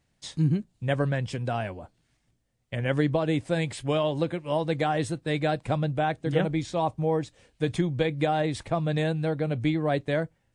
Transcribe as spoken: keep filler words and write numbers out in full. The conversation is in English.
Mm-hmm. Never mentioned Iowa. And everybody thinks, well, look at all the guys that they got coming back. They're yep. going to be sophomores. The two big guys coming in, they're going to be right there.